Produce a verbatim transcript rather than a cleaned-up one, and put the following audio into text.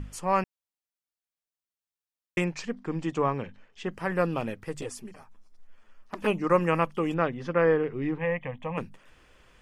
서한 출입 금지 조항을 십팔 년 만에 폐지했습니다. 한편 유럽연합도 이날 이스라엘 의회의 결정은